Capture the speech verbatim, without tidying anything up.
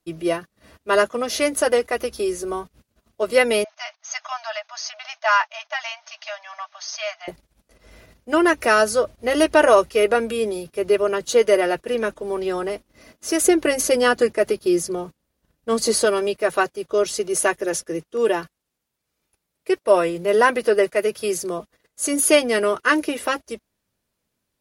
Bibbia, ma la conoscenza del catechismo, ovviamente secondo le possibilità e i talenti che ognuno possiede. Non a caso, nelle parrocchie ai bambini che devono accedere alla prima comunione si è sempre insegnato il catechismo. Non si sono mica fatti corsi di Sacra Scrittura. Che poi, nell'ambito del catechismo, si insegnano anche i fatti